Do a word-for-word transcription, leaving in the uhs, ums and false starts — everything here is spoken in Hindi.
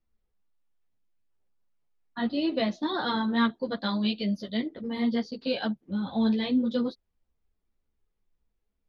अरे वैसा अ, मैं आपको बताऊं एक इंसिडेंट। मैं जैसे कि अब ऑनलाइन मुझे वो